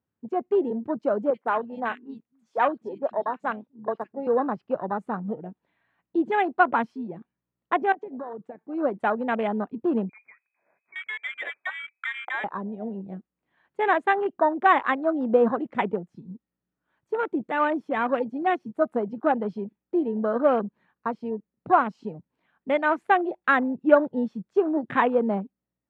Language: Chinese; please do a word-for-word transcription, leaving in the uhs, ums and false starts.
这地灵不久，这查某囡仔伊小姐这欧巴桑五十几岁，我嘛是叫欧巴桑好了。伊怎伊爸爸死啊？啊，怎这五十几岁查某囡仔要安怎？伊地灵安养伊啊！这若送去公家安养伊，袂互你开着钱。即摆伫台湾社会真正是足侪即款，就是地灵无好，也是有破相，然后送去安养伊是政府开恩的。